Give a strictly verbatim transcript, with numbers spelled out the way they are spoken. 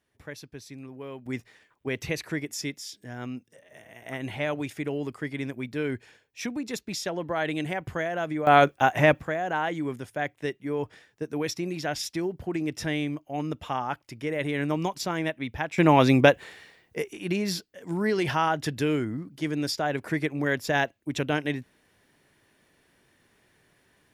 precipice in the world with where Test cricket sits um, and how we fit all the cricket in that we do. Should we just be celebrating? And how proud of you are? Uh, how proud are you of the fact that you're that the West Indies are still putting a team on the park to get out here? And I'm not saying that to be patronising, but it is really hard to do given the state of cricket and where it's at, which I don't need to